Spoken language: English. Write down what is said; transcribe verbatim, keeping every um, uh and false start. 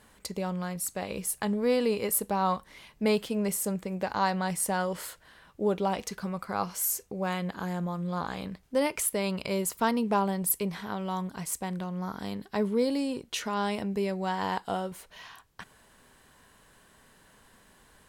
to the online space. And really it's about making this something that I myself would like to come across when I am online. The next thing is finding balance in how long I spend online. I really try and be aware of